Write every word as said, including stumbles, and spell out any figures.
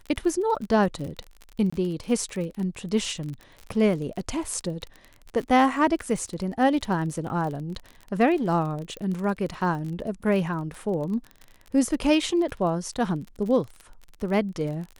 It was not doubted, indeed history and tradition clearly attested, that there had existed in early times in Ireland a very large and rugged hound of greyhound form, whose vocation it was to hunt the wolf, the red deer,